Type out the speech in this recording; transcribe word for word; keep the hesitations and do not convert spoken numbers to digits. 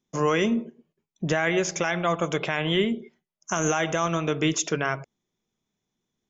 rowing, Darius climbed out of the caney and lay down on the beach to nap.